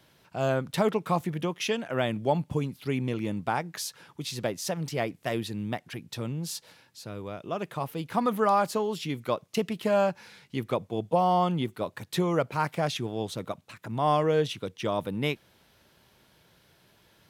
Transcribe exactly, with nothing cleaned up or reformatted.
Um, total coffee production, around one point three million bags, which is about seventy-eight thousand metric tonnes. So uh, a lot of coffee. Common varietals, you've got Typica, you've got Bourbon, you've got Caturra Pacas, you've also got Pacamaras, you've got Java Nick.